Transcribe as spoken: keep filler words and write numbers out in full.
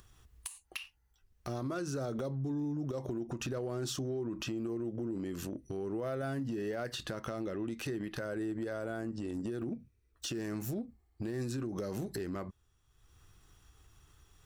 Amazzi aga bbululu gakulukutira wansi w'olutindo olugulumivu olwa langi eya kitaka nga luliko ebitaala ebya langi enjeru, kyenvu n'enzirugavu emabbali.